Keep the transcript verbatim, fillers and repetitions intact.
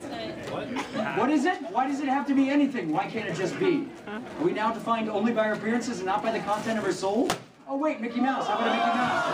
What? What is it? Why does it have to be anything? Why can't it just be? Are we now defined only by our appearances and not by the content of our soul? Oh wait, Mickey Mouse. How about a Mickey Mouse?